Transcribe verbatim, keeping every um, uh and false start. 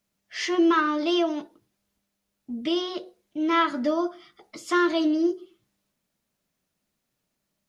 Chemin Léon Besnardeau, Saint-Rémy